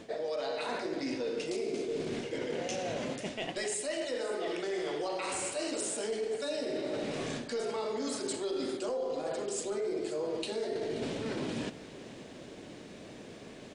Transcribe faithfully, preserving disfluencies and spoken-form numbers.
Lord, I can be her king. They say that I'm a man. Well, I say the same thing. Because my music's really dope, like I'm slinging cocaine.